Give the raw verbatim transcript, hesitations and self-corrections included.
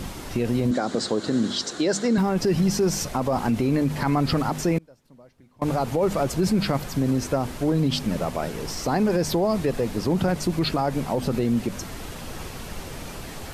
Ferien gab es heute nicht. Erstinhalte hieß es, aber an denen kann man schon absehen, dass zum Beispiel Konrad Wolf als Wissenschaftsminister wohl nicht mehr dabei ist. Sein Ressort wird der Gesundheit zugeschlagen, außerdem gibt es